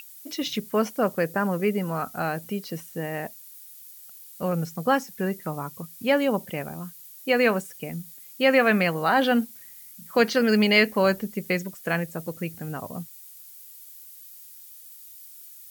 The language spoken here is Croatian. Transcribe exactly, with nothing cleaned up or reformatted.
Najčešći postao koje tamo vidimo a, tiče se, odnosno glasi prilike ovako. Je li ovo prijevara? Je li ovo scam? Je li ovaj mail lažan? Hoće li mi neko oteti Facebook stranica ako kliknem na ovo?